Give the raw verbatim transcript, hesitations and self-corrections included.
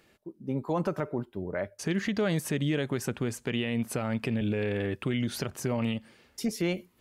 di incontro tra culture. Sei riuscito a inserire questa tua esperienza anche nelle tue illustrazioni? Sì, sì.